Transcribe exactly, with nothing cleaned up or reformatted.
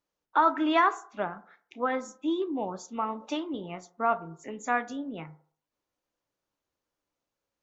Agliastra was the most mountainous province in Sardinia.